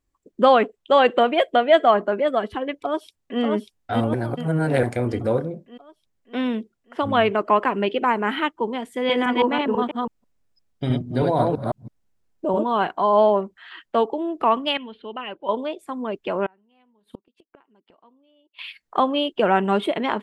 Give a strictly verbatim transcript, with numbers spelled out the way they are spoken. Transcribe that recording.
Rồi, rồi tớ biết, tớ biết rồi, tớ biết rồi, Charlie Puth. Ừ. Ờ nó, nó, nó đều trong tuyệt đối. Ừ. Xong rồi nó có cả mấy cái bài mà hát cùng với Selena Gomez đúng không? Ừ, đúng rồi. Đúng rồi. Ồ, tớ cũng có nghe một số bài của ông ấy, xong rồi kiểu là nghe một số cái trích đoạn mà kiểu ông ấy ông ấy kiểu là nói chuyện với